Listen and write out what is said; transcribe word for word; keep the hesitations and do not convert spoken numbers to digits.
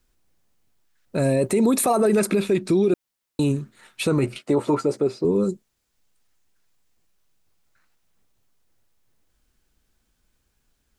É, tem muito falado ali nas prefeituras, em- justamente, tem o fluxo das pessoas.